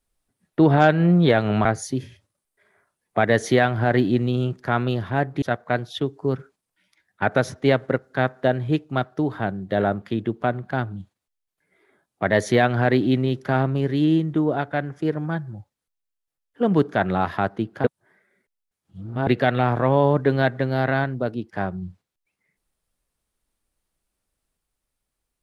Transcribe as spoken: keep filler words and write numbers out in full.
Tuhan yang masih, pada siang hari ini kami hadir mengucapkan syukur atas setiap berkat dan hikmat Tuhan dalam kehidupan kami. Pada siang hari ini kami rindu akan firman-Mu. Lembutkanlah hati kami, berikanlah roh dengar-dengaran bagi kami.